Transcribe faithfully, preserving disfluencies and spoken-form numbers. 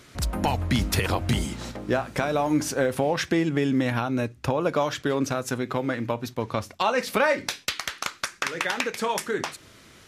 Papi-Therapie. Ja, kein langes äh, Vorspiel, weil wir haben einen tollen Gast bei uns. Herzlich willkommen im Papis Podcast, Alex Frey. Legende-Talk heute.